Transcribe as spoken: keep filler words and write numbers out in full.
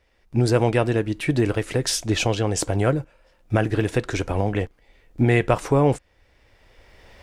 Nous avons gardé l'habitude et le réflexe d'échanger en espagnol, malgré le fait que je parle anglais. Mais parfois, on